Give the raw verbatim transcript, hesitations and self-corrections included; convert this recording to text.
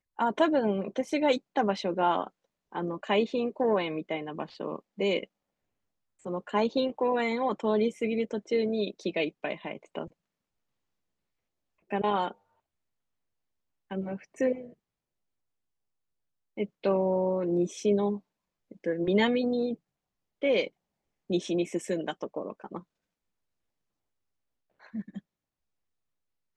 あ、多分私が行った場所が、あの、海浜公園みたいな場所で、その海浜公園を通り過ぎる途中に木がいっぱい生えてた。だから、あの、普通、えっと、西の、えっと、南に行って、西に進んだところかな。